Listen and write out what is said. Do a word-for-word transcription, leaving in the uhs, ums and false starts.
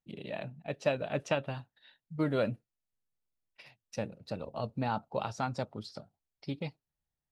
ये यार अच्छा था, अच्छा था। Good one. चलो चलो, अब मैं आपको आसान सा पूछता हूँ। ठीक है।